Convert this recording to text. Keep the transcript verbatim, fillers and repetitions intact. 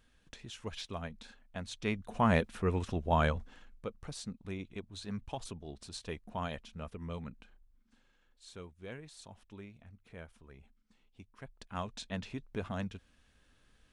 his rushlight and stayed quiet for a little while, but presently it was impossible to stay quiet another moment. So very softly and carefully he crept out and hid behind a